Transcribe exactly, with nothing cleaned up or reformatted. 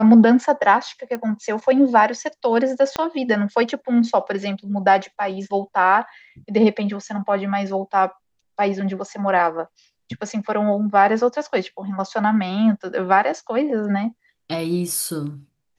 mudança drástica que aconteceu foi em vários setores da sua vida, não foi tipo um só, por exemplo, mudar de país, voltar, e de repente você não pode mais voltar ao país onde você morava. Tipo assim, foram várias outras coisas, tipo um relacionamento, várias coisas, né? É isso.